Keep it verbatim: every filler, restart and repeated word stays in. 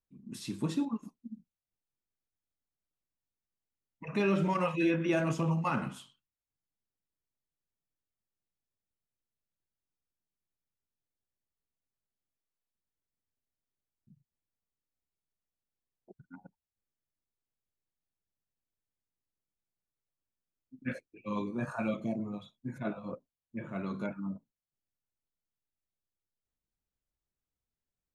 Si fuese evolución, ¿por qué los monos de hoy en día no son humanos? Déjalo, déjalo, Carlos, déjalo, déjalo, Carlos.